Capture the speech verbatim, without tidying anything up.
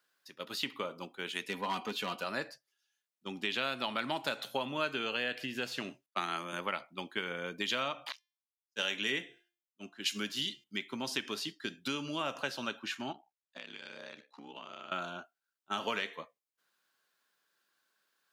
c'est pas possible, quoi. Donc, euh, j'ai été voir un peu sur Internet. Donc, déjà, normalement, tu as trois mois de réutilisation. Enfin, euh, voilà. Donc, euh, déjà, c'est réglé. Donc, je me dis, mais comment c'est possible que deux mois après son accouchement, elle, elle court euh, un relais, quoi.